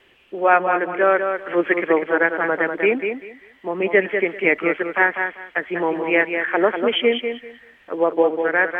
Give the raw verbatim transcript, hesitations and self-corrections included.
و معلومدار روزی که به وزارت آمده بودیم ما می دانستیم که یک روز پس از این ماموریت خلاص میشیم و با وزارت